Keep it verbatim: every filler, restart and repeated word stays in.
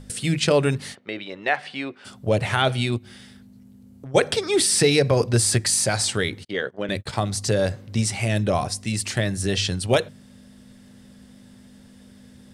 a few children, maybe a nephew, what have you. What can you say about the success rate here when it comes to these handoffs, these transitions? What